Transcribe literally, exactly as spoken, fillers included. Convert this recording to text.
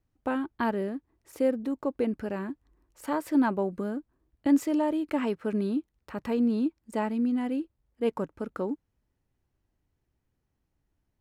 पा आरो शेरडुकपेनफोरा सा सोनाबावबो ओनसोलारि गाहायफोरनि थाथायनि जारिमिनारि रेकर्डफोरखौ